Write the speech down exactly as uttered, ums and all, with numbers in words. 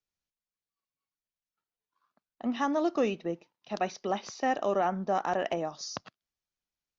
Yng nghanol y goedwig cefais bleser o wrando ar yr eos.